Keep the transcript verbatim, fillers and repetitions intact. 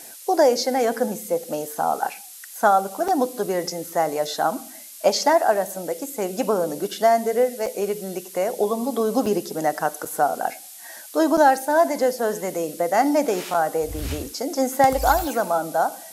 Bu da eşine yakın hissetmeyi sağlar. Sağlıklı ve mutlu bir cinsel yaşam, eşler arasındaki sevgi bağını güçlendirir ve evlilikte olumlu duygu birikimine katkı sağlar. Duygular sadece sözle değil, bedenle de ifade edildiği için cinsellik aynı zamanda